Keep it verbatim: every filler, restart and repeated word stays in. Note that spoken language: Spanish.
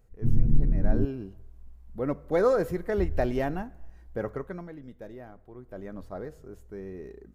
Es en general, bueno, puedo decir que la italiana, pero creo que no me limitaría a puro italiano, ¿sabes? Este,